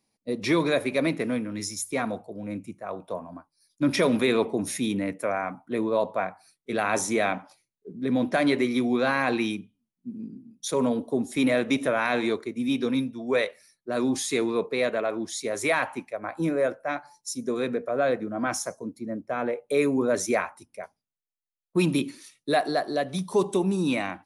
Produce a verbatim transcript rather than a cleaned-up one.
Eh, geograficamente noi non esistiamo come un'entità autonoma, non c'è un vero confine tra l'Europa e l'Asia, le montagne degli Urali mh, sono un confine arbitrario che dividono in due la Russia europea dalla Russia asiatica, ma in realtà si dovrebbe parlare di una massa continentale eurasiatica. Quindi la, la, la dicotomia